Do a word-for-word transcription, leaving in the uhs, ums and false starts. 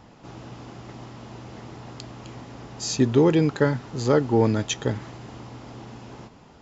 сидоренко за гоночка